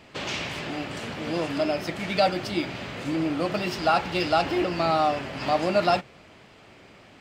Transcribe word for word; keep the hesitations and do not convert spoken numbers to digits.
మన security guard వచ్చి లోపలేసి lock చే లాక్ చేయడం మా మా ఓనర్ లాక్